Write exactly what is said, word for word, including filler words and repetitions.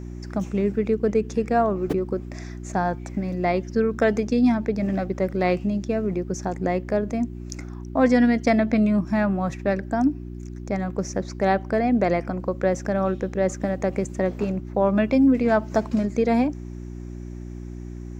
तो complete video को देखिएगा और वीडियो को साथ में लाइक ज़रूर कर दीजिए। यहाँ पे जिन्होंने अभी तक लाइक नहीं किया वीडियो को साथ लाइक कर दें, और जिन्होंने मेरे चैनल पे न्यू है मोस्ट वेलकम। चैनल को सब्सक्राइब करें, बेल आइकन को प्रेस करें, ऑल पे प्रेस करें ताकि इस तरह की इंफॉर्मेटिव वीडियो आप तक मिलती रहे।